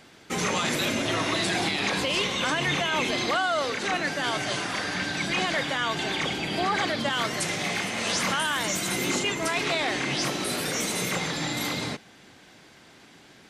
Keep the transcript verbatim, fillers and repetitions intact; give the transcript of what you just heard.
Neutralize them with your laser cannon. See? one hundred thousand. Whoa! two hundred thousand. three hundred thousand. four hundred thousand. Five. He's shooting right there.